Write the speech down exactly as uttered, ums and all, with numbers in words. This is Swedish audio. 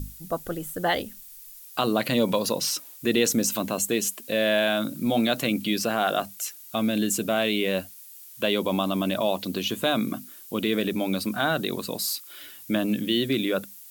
jobba på Liseberg? Alla kan jobba hos oss. Det är det som är så fantastiskt. Eh, många tänker ju så här att ja, men Liseberg, är, där jobbar man när man är arton till tjugofem. Och det är väldigt många som är det hos oss. Men vi vill ju att